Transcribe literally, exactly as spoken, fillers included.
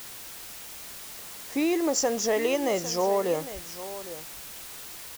фильмы с анджелиной джоли